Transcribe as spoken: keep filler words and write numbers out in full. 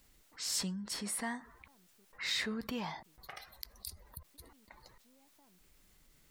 星期三书店。